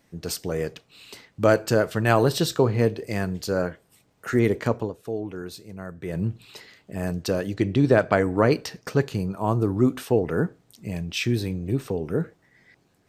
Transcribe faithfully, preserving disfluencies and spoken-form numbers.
display it. But uh, for now, let's just go ahead and uh, create a couple of folders in our bin. And uh, you can do that by right-clicking on the root folder and choosing New Folder.